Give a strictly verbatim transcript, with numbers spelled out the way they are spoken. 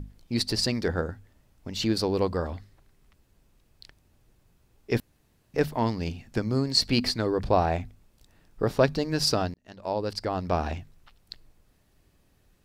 used to sing to her when she was a little girl. If, if only the moon speaks no reply, reflecting the sun and all that's gone by.